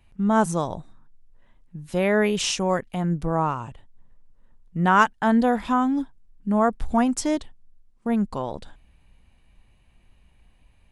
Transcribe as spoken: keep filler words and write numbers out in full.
Muzzle, very short and broad, not underhung nor pointed, wrinkled.